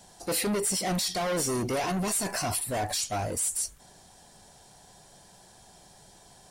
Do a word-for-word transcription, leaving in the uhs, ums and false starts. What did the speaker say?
Es befindet sich ein Stausee, der ein Wasserkraftwerk speist.